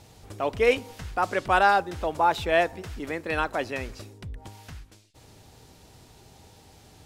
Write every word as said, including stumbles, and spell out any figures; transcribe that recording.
Tá ok? Tá preparado? Então baixa o app e vem treinar com a gente.